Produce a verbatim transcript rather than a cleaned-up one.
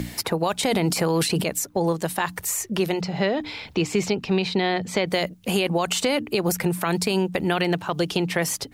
to watch it until she gets all of the facts given to her. The Assistant Commissioner said that he had watched it. It was confronting, but not in the public interest